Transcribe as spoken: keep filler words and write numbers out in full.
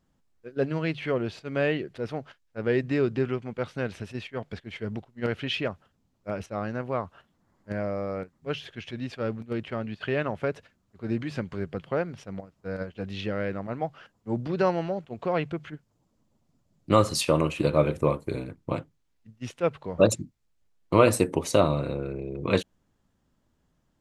La nourriture, le sommeil, de toute façon, ça va aider au développement personnel, ça c'est sûr, parce que tu vas beaucoup mieux réfléchir. Ça n'a rien à voir. Mais euh, moi, ce que je te dis sur la nourriture industrielle, en fait, c'est qu'au début, ça me posait pas de problème, ça, me- ça- je la digérais normalement. Mais au bout d'un moment, ton corps, il peut plus. Non, c'est sûr, non, je suis d'accord avec toi que, ouais. Il te dit stop, quoi. Ouais, c'est ouais, c'est pour ça. euh, ouais,